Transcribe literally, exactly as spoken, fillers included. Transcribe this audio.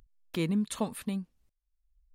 Gennemtrumfning.